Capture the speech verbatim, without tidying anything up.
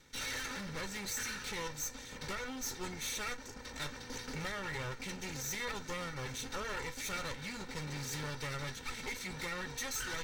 As you see, kids, guns when shot at Mario can do zero damage, or if shot at you can do zero damage if you guard just like